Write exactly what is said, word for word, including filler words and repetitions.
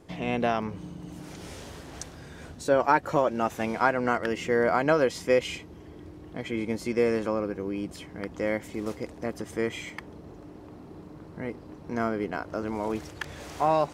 and um, so I caught nothing. I'm not really sure. I know there's fish. Actually, you can see there, there's a little bit of weeds right there. If you look at, that's a fish. Right? No, maybe not. Those are more weeds. All